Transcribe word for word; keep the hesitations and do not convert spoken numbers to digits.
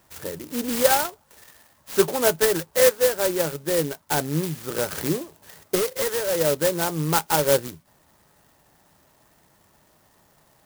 Très bien. Il y a ce qu'on appelle Ever HaYarden à Mizrahi et Ever HaYarden à Ma'aravi.